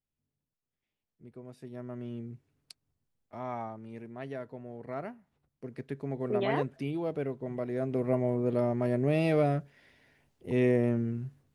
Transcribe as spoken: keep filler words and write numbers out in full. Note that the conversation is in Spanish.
mi, ¿cómo se llama? Mi, ah, mi malla como rara, porque estoy como con la malla ¿Ya? antigua, pero convalidando ramos de la malla nueva. em,